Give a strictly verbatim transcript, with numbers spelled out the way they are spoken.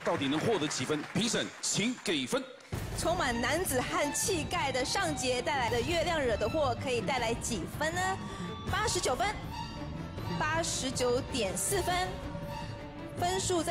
到底能获得几分？评审请给分。充满男子汉气概的尚杰带来的月亮惹的祸可以带来几分呢？八十九分，八十九点四分，分数在。